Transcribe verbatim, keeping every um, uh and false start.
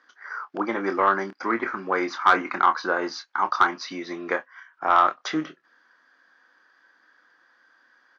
we're going to be learning three different ways how you can oxidize alkynes using uh, two